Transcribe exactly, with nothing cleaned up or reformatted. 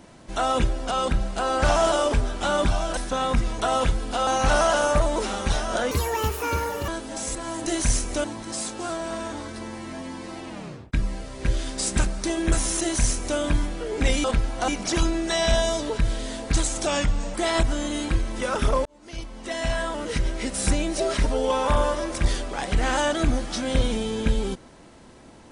Oh, oh, oh, oh, oh, oh, oh, oh. This this world stuck in my system. Need, need you now, just like gravity. You hold me down. It seems you have walked right out of my dream.